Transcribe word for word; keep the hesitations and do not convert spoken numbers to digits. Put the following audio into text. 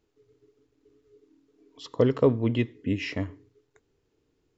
Сколько будет пища?